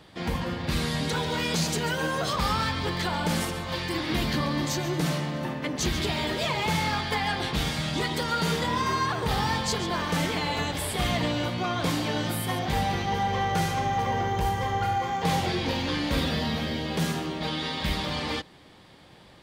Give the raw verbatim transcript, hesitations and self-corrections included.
Don't wish too hard because they may come true, and you can't help them. You don't know what you might have said upon